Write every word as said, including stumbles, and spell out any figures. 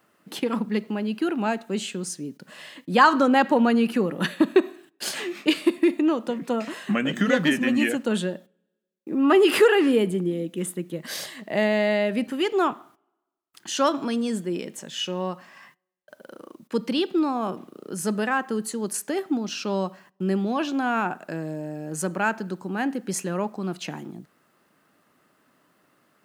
які роблять манікюр, мають вищу освіту. Явно не по манікюру. Ну, тобто, мені це теж манікюровєдіння якесь таке. Е, відповідно, що мені здається, що потрібно забирати оцю от стигму, що не можна е, забрати документи після року навчання.